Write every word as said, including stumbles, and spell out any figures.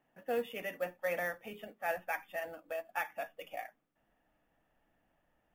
associated with greater patient satisfaction with access to care.